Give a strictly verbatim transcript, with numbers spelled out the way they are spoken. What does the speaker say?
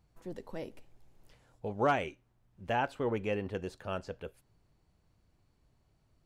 after the quake. Well, right. That's where we get into this concept of